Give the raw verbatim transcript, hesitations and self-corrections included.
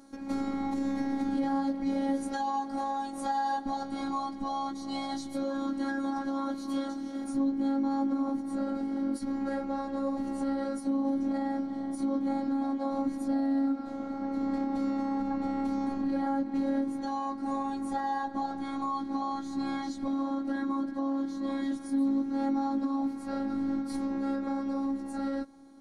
Jak jest do końca, potem odpoczniesz, cudem odpoczniesz, cudne manowce, cudne manowce, cudne, cudne manowce. Jak jest do końca, potem odpoczniesz, potem odpoczniesz, cudne manowce, cudne manowce.